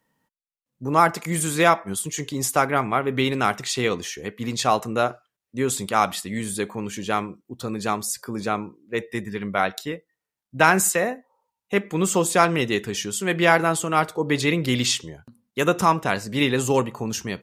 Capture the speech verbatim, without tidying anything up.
Bunu artık yüz yüze yapmıyorsun çünkü Instagram var ve beynin artık şeye alışıyor. Hep bilinç altında diyorsun ki abi işte yüz yüze konuşacağım, utanacağım, sıkılacağım, reddedilirim belki. Dense hep bunu sosyal medyaya taşıyorsun ve bir yerden sonra artık o becerin gelişmiyor. Ya da tam tersi biriyle zor bir konuşma yapıyorsun.